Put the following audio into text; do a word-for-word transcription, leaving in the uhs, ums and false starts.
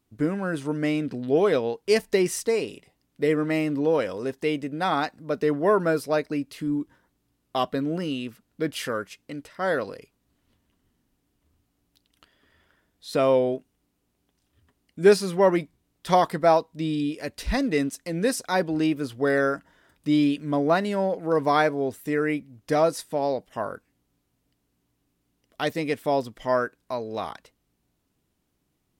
boomers remained loyal if they stayed. They remained loyal. If they did not, but they were most likely to up and leave the church entirely. So, this is where we talk about the attendance, and this, I believe, is where the millennial revival theory does fall apart. I think it falls apart a lot.